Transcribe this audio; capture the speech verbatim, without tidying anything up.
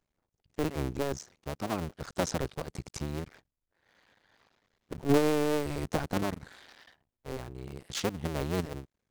في الإنجاز. فطبعا اختصرت وقت كتير وتعتبر يعني شبه ميتة